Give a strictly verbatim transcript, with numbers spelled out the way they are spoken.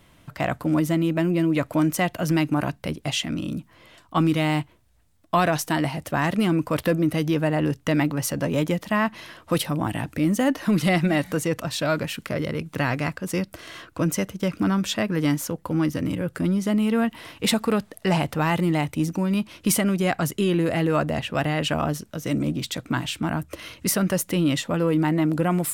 Akár a komoly zenében, ugyanúgy a koncert, az megmaradt egy esemény, amire arra aztán lehet várni, amikor több mint egy évvel előtte megveszed a jegyet rá, hogyha van rá pénzed, ugye, mert azért azt se hallgassuk el, hogy elég drágák azért koncertjegyek manapság, legyen szó komoly zenéről, könnyű zenéről, és akkor ott lehet várni, lehet izgulni, hiszen ugye az élő előadás varázsa az azért mégiscsak más maradt. Viszont az tény és való, hogy már nem gramofon